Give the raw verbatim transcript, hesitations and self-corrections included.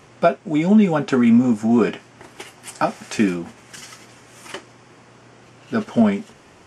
But we only want to remove wood up to the point